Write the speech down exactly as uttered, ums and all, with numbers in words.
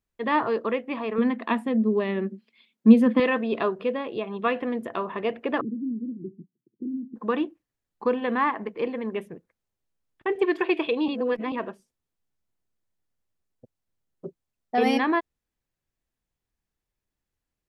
كده اوريدي هيرولينيك اسيد وميزوثيرابي او كده، يعني فيتامينز او حاجات كده already موجودة في جسمك. كل ما بتكبري كل ما بتقل من جسمك، فانت بتروحي تحقني لي وزنها بس. تمام. انما